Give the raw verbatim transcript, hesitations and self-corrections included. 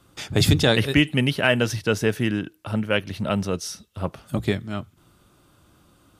Weil ich finde ja, ich bilde mir nicht ein, dass ich da sehr viel handwerklichen Ansatz habe. Okay, ja.